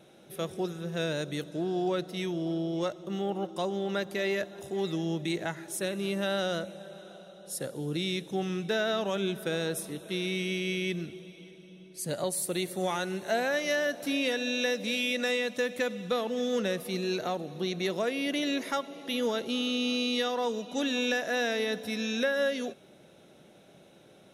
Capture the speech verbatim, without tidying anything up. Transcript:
فخذها بقوة وأمر قومك يأخذوا بأحسنها سأريكم دار الفاسقين سأصرف عن آياتي الذين يتكبرون في الأرض بغير الحق وإن يروا كل آية لا يؤمنون